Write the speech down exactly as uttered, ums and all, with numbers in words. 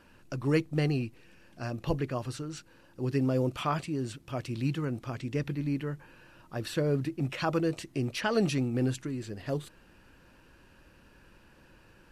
a great many um, public offices within my own party as party leader and party deputy leader. I've served in cabinet in challenging ministries in health,